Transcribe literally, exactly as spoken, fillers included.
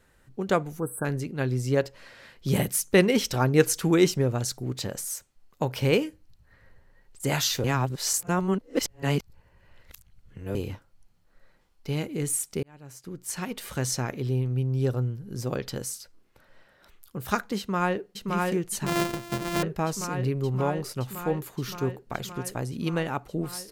Unterbewusstsein signalisiert, jetzt bin ich dran, jetzt tue ich mir was Gutes. Okay? Sehr schwer. Nee. Der ist der, dass du Zeitfresser eliminieren solltest. Und frag dich mal, wie viel Zeit du verpasst, indem du morgens noch vorm Frühstück beispielsweise E-Mail abrufst